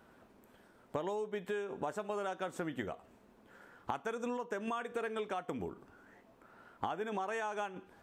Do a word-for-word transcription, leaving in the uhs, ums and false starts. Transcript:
പ്രലോഭിപ്പിച്ച് വശംവദരാക്കാൻ ശ്രമിക്കുക, അത്തരത്തിലുള്ള തെമ്മാടിത്തരങ്ങൾ കാട്ടുമ്പോൾ അതിന് മറയാകാൻ